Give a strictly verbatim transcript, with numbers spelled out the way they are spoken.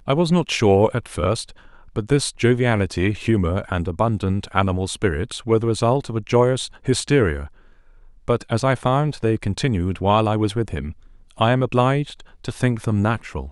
I was not sure at first, but this joviality, humour, and abundant animal spirits were the result of a joyous hysteria. But as I found they continued while I was with him, I am obliged to think them natural.